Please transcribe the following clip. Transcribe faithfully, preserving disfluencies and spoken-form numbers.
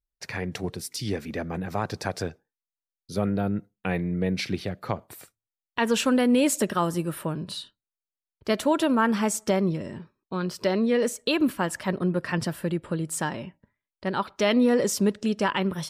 Kein totes Tier, wie der Mann erwartet hatte, sondern ein menschlicher Kopf. Also schon der nächste grausige Fund. Der tote Mann heißt Daniel. Und Daniel ist ebenfalls kein Unbekannter für die Polizei. Denn auch Daniel ist Mitglied der Einbrechergruppe.